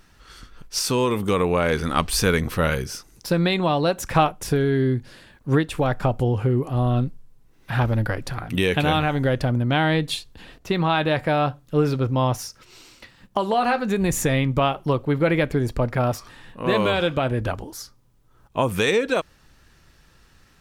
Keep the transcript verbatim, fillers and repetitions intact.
Sort of got away is an upsetting phrase. So meanwhile, let's cut to rich white couple who aren't having a great time. Yeah, okay. And aren't having a great time in the marriage. Tim Heidecker, Elizabeth Moss. A lot happens in this scene, but look, we've got to get through this podcast. They're oh. murdered by their doubles. Oh, they're doubles?